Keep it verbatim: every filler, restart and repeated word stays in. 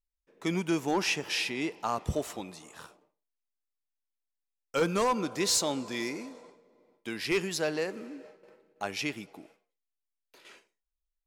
que nous devons chercher à approfondir. Un homme descendait de Jérusalem à Jéricho.